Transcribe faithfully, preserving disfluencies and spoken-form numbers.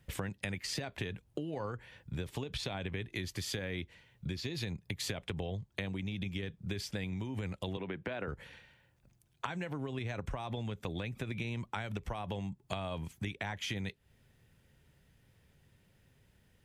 different and accepted, or the flip side of it is to say this isn't acceptable and we need to get this thing moving a little bit better. I've never really had a problem with the length of the game. I have the problem of the action